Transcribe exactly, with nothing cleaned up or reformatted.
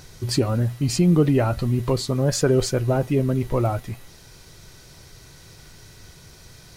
I singoli atomi possono essere osservati e manipolati.